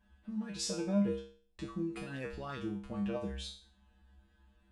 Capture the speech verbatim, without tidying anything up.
Who am I to set about it? To whom can I apply to appoint others?